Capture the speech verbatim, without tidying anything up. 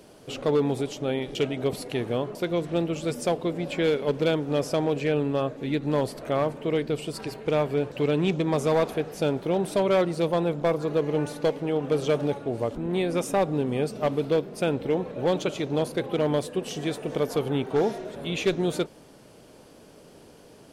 Szkoły Muzycznej Szeligowskiego, z tego względu, że to jest całkowicie odrębna, samodzielna jednostka, w której te wszystkie sprawy, które niby ma załatwiać centrum, są realizowane w bardzo dobrym stopniu, bez żadnych uwag. Niezasadnym jest, aby do centrum włączać jednostkę, która ma stu trzydziestu pracowników i siedmiuset